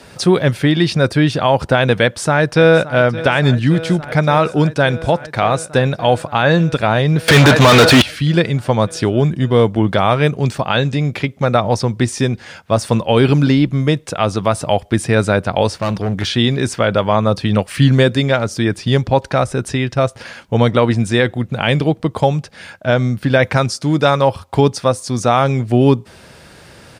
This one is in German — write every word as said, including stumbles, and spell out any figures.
Dazu empfehle ich natürlich auch deine Webseite, äh, deinen YouTube-Kanal und deinen Podcast, denn auf allen dreien findet man natürlich viele Informationen über Bulgarien und vor allen Dingen kriegt man da auch so ein bisschen was von eurem Leben mit, also was auch bisher seit der Auswanderung geschehen ist, weil da waren natürlich noch viel mehr Dinge, als du jetzt hier im Podcast erzählt hast, wo man, glaube ich, einen sehr guten Eindruck bekommt. Ähm, vielleicht kannst du da noch kurz was zu sagen, wo